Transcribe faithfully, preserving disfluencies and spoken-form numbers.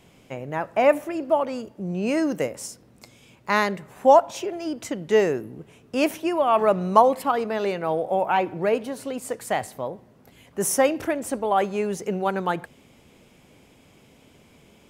Now, everybody knew this. And what you need to do, if you are a multi-millionaire or outrageously successful, the same principle I use in one of my